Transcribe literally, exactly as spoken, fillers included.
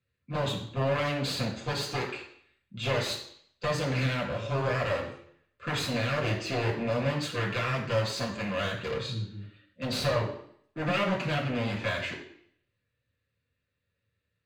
most boring, simplistic, just doesn't have a whole lot of personality to it moments where God does something miraculous. Mm-hmm. And so revival cannot be manufactured.